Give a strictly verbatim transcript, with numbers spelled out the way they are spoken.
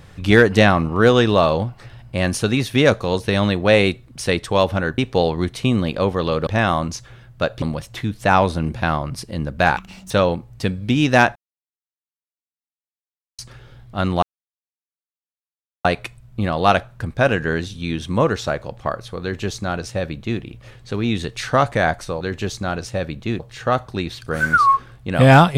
gear it down really low. And so these vehicles, they only weigh, say, twelve hundred people, routinely overload pounds, but come with two thousand pounds in the back. So to be that, unlike, like, you know, a lot of competitors use motorcycle parts. Well, they're just not as heavy duty. So we use a truck axle. They're just not as heavy duty. Truck leaf springs, you know. Yeah.